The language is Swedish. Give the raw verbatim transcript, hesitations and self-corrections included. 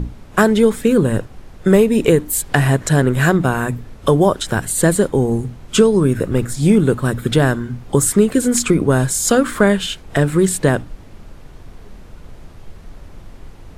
And you'll feel it. Maybe it's a head-turning handbag, a watch that says it all, jewelry that makes you look like the gem, or sneakers and streetwear so fresh every step.